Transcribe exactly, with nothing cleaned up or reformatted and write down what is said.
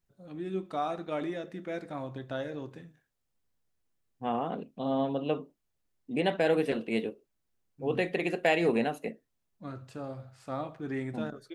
अब ये जो कार गाड़ी आती है, पैर कहाँ होते हैं, टायर होते हैं। हाँ अ, मतलब बिना पैरों के चलती है जो, वो तो हम्म, एक तरीके से पैर ही हो गए ना उसके। अच्छा। सांप रेंगता है, हम्म। उसके